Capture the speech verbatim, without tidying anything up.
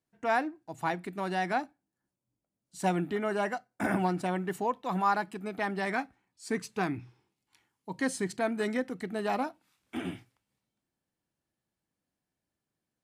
Twelve और five कितना हो जाएगा, सेवनटीन हो जाएगा, वन सेवेंटी फोर। तो हमारा कितने टाइम जाएगा, six time. Okay, six time देंगे तो कितने जा रहा,